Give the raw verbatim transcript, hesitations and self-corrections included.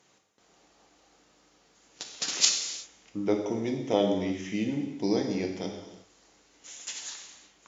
документальный фильм планета